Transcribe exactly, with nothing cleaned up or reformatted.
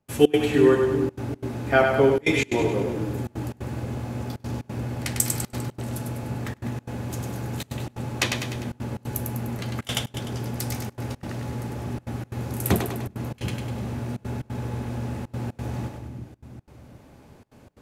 fully cured Capco H logo.